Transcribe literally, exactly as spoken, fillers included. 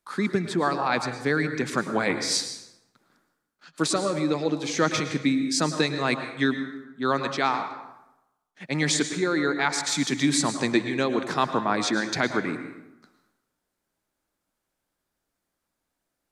creep into our lives in very different ways. For some of you, the hold of destruction could be something like you're, you're on the job, and your superior asks you to do something that you know would compromise your integrity.